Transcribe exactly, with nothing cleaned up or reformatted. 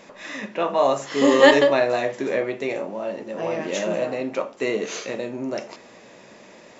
drop out of school live my life do everything I want in that one year and then dropped it and then like